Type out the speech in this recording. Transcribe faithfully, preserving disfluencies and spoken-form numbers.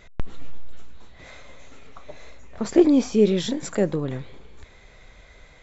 последняя серия женская доля